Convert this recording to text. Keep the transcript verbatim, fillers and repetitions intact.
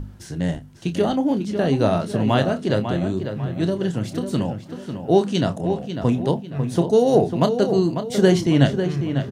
ですね、結局あの本自体がその前田明という ユーダブリューエス の一つの大きなこのポイント、そこを全く取材していない。